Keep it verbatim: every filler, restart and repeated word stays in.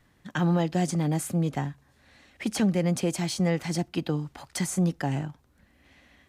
아무 말도 하진 않았습니다. 휘청대는 제 자신을 다잡기도 벅찼으니까요.